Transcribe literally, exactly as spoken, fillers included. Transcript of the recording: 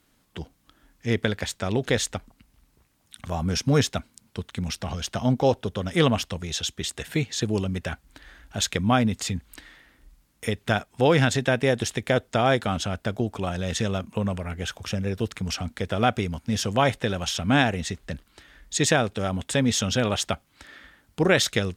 ei pelkästään Lukesta, vaan myös muista tutkimustahoista, on koottu tuonne ilmastoviisas piste fi-sivulle, mitä äsken mainitsin. Että voihan sitä tietysti käyttää aikaansa, että googlailee siellä Luonnonvarakeskuksen eri tutkimushankkeita läpi, mutta niissä on vaihtelevassa määrin sitten sisältöä, mutta se, missä on sellaista pureskeltua